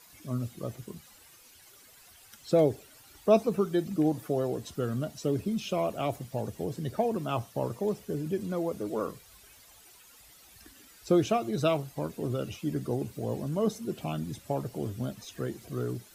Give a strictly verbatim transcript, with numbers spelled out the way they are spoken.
Ernest Rutherford. So Rutherford did the Gould foil experiment. So he shot alpha particles, and he called them alpha particles because he didn't know what they were. So he shot these alpha particles at a sheet of gold foil, and most of the time these particles went straight through